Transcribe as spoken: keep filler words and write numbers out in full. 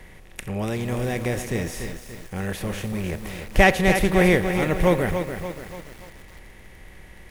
And we'll let you know who that guest is on our social media. Catch you next week right here on the program.